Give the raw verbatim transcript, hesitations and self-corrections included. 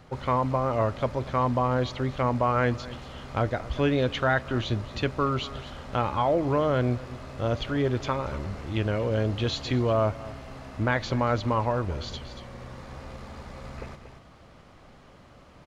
combine or a couple of combines, three combines. I've got plenty of tractors and tippers. Uh, I'll run uh, three at a time, you know, and just to uh, maximize my harvest.